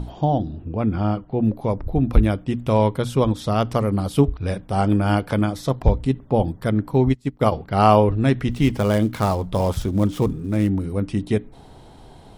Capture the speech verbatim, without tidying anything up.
ห้องหัวหน้ากรมควบคุมพยาธิติดต่อกระทรวงสาธารณสุขและต่างนาคณะเฉพาะกิจป้องกันโควิด สิบเก้า กล่าวในพิธีแถลงข่าวต่อสื่อมวลชนในมื้อวันที่เจ็ด